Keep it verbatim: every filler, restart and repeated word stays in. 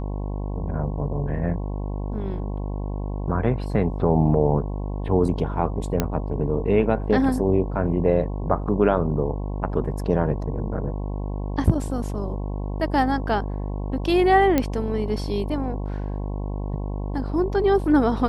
なるほどね。うん。マレフィセントも正直把握してなかったけど、映画ってやっぱそういう感じでバックグラウンド後でつけられてるんだね。あ、そうそうそう。だからなんか、受け入れられる人もいるし、でも、なんか本当に押すのは